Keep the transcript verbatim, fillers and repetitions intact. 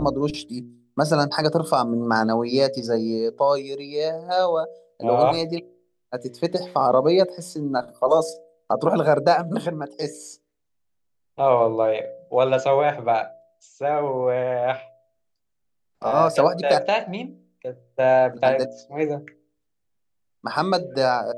محمد رشدي مثلا حاجة ترفع من معنوياتي زي طاير يا هوا. الأغنية اه. دي هتتفتح في عربية تحس إنك خلاص هتروح الغردقة من غير ما تحس. اه والله. ولا سواح بقى، سواح. آه اه سواح كانت دي بتاعت بتاعت مين؟ كانت آه، بتاعت العندليب. اسمه ايه ده؟ محمد